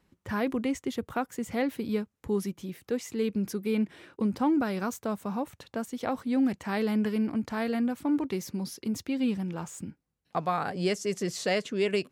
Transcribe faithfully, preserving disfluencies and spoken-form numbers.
Thai-buddhistische Praxis helfe ihr, positiv durchs Leben zu gehen, und Thongbai Rasdorfer hofft, dass sich auch junge Thailänderinnen und Thailänder vom Buddhismus inspirieren lassen. Aber jetzt ist es sehr schwierig,